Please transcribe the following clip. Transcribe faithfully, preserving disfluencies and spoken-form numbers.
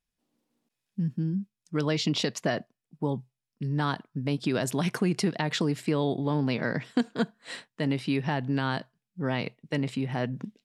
Mm-hmm. Relationships that will not make you as likely to actually feel lonelier than if you had not, right, than if you had